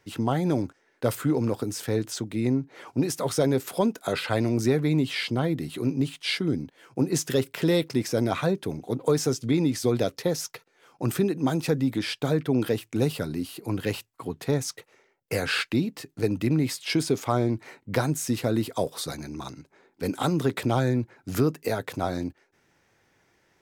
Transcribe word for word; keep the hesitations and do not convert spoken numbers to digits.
Meinung dafür, um noch ins Feld zu gehen, und ist auch seine Fronterscheinung sehr wenig schneidig und nicht schön und ist recht kläglich seine Haltung und äußerst wenig soldatesk und findet mancher die Gestaltung recht lächerlich und recht grotesk. Er steht, wenn demnächst Schüsse fallen, ganz sicherlich auch seinen Mann. Wenn andere knallen, wird er knallen.